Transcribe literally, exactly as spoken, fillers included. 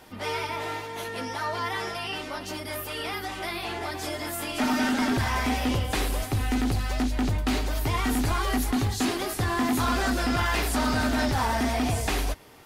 You know what I need, want you to see everything, want you to see all of the lights. Fast cars, shooting stars, all of the lights, all of the lights.